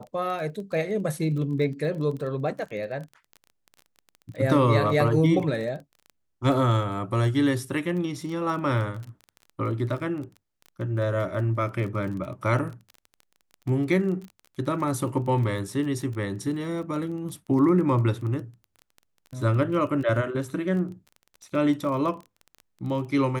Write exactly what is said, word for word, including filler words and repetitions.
apa itu kayaknya masih belum bengkelnya belum terlalu banyak ya kan? Yang Betul, yang yang apalagi umum lah ya. heeh, apalagi listrik kan ngisinya lama. Kalau kita kan kendaraan pakai bahan bakar, mungkin kita masuk ke pom bensin, isi bensin ya paling sepuluh sampai lima belas menit. Sedangkan Hmm. kalau kendaraan listrik kan sekali colok mau kilometer